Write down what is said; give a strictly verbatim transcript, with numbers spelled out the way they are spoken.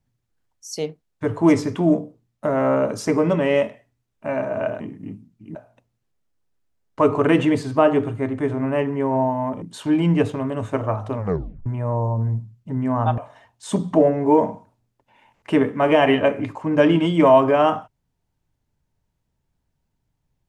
Sì. Per cui se tu, eh, secondo me, eh, poi correggimi se sbaglio perché, ripeto, non è il mio... Sull'India sono meno ferrato, non è il mio, il mio ambito. Suppongo che magari la- il Kundalini Yoga